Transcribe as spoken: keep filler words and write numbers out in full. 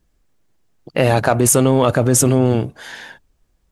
É, a cabeça não, a cabeça não.